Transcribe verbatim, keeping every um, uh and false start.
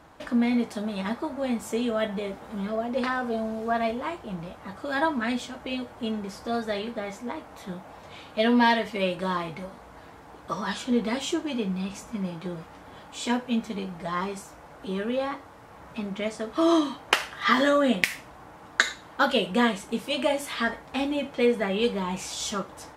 recommend it to me. I could go and see what they, you know, what they have and what I like in there. I could. I don't mind shopping in the stores that you guys like to. It don't matter if you're a guy though. Oh, actually, that should be the next thing they do. Shop into the guys area and dress up. Oh, Halloween. Okay, guys, if you guys have any place that you guys shopped